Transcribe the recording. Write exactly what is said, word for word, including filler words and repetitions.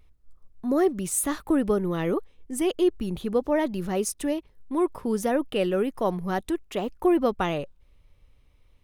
মই বিশ্বাস কৰিব নোৱাৰোঁ যে এই পিন্ধিব পৰা ডিভাইচটোৱে মোৰ খোজ আৰু কেলৰি কম হোৱাটো ট্ৰেক কৰিব পাৰে।